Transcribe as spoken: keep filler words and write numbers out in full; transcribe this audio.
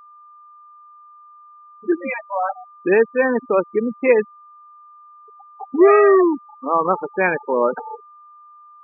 There's Santa Claus. Give me a kiss. Woo! Oh, enough of Santa Claus.